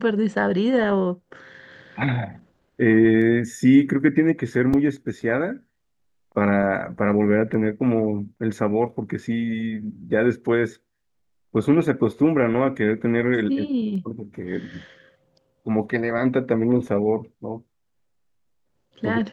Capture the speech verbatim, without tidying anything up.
súper desabrida o... Ah, eh, sí, creo que tiene que ser muy especiada para, para volver a tener como el sabor, porque sí, ya después, pues uno se acostumbra, ¿no? A querer tener el, el Sí, sabor, porque como que levanta también el sabor, ¿no? Porque claro.